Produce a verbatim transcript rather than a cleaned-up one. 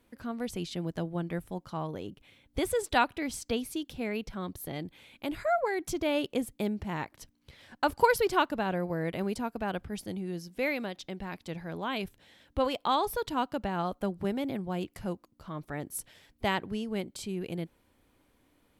conversation with a wonderful colleague. This is Doctor Stacey Carey Thompson, and her word today is impact. Of course, we talk about her word, and we talk about a person who has very much impacted her life, but we also talk about the Women in White Coat Conference that we went to in a